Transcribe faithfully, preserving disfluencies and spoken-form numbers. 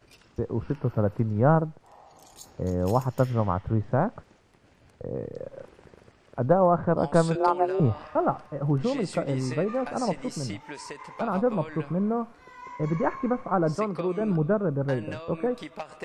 وستة وتلاتين يارد، واحد تاتشداون مع ثلاثة ساكس. اداء اخر كان من الاعلى. هلا هجوم الريدرز انا مبسوط منه، انا عن جد مبسوط منه. بدي احكي بس على جون جرودن مدرب الريدرز. اوكي